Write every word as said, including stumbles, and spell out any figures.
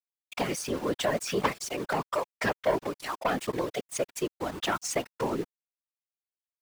屆時會再次提醒各局及部門有關服務的直接運作成本。